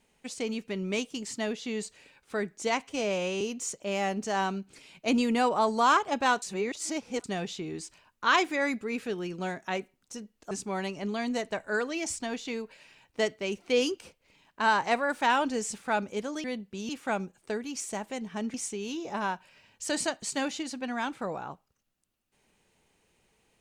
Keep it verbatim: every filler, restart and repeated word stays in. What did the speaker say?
understand you've been making snowshoes for decades, and um, and you know a lot about snowshoes. I very briefly learned I did this morning and learned that the earliest snowshoe that they think uh, ever found is from Italy, B from thirty-seven hundred B C. Uh, so, so snowshoes have been around for a while.